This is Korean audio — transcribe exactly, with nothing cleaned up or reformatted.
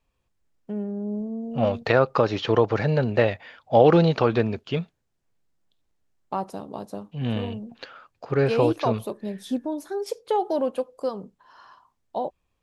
어, 음, 대학까지 졸업을 했는데 어른이 덜 된 느낌? 맞아, 맞아. 음, 좀 그래서 예의가 좀, 없어. 그냥 기본 상식적으로 조금, 어?